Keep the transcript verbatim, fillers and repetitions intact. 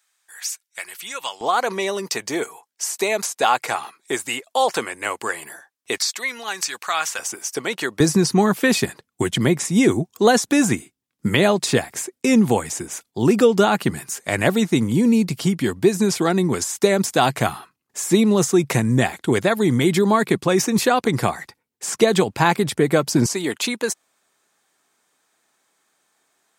And if you have a lot of mailing to do, Stamps dot com is the ultimate no-brainer. It streamlines your processes to make your business more efficient, which makes you less busy. Mail checks, invoices, legal documents, and everything you need to keep your business running with Stamps dot com. Seamlessly connect with every major marketplace and shopping cart. Schedule package pickups and see your cheapest